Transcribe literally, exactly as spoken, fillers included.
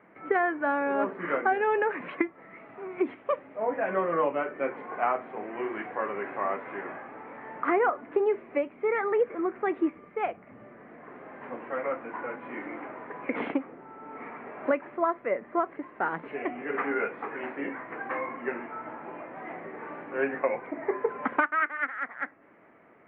Yeah, Zara. I don't know if you're... Oh, yeah, no, no, no. That, that's absolutely part of the costume. I don't... Can you fix it at least? It looks like he's sick. I'll try not to touch you. Like, fluff it. Fluff his fat. Okay, you're gonna do this. Can you see? You're gonna... There you go.